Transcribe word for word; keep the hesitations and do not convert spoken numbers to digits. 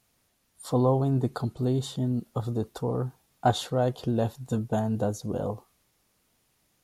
Following the completion of the tour, Ashrak left the band as well.